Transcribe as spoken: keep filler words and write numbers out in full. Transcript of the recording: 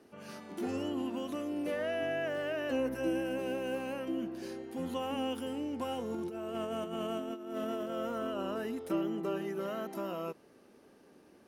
Bulbulun edem, bulağın balday, tangdayda tat.